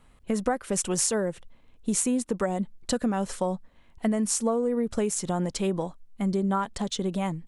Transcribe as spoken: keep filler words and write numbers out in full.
His breakfast was served. He seized the bread, took a mouthful, and then slowly replaced it on the table, and did not touch it again.